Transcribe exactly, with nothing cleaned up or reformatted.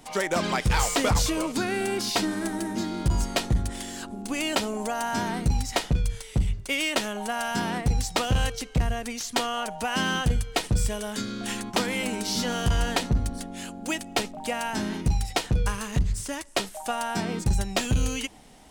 Straight up like alfalfa. Situations will arise in our lives, but you gotta be smart about it. Celebrations with the guys I sacrificed, cause I knew you